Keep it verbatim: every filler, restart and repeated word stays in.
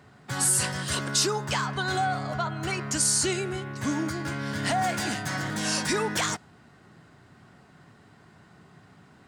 But you got the love I need to see me through. Hey, you got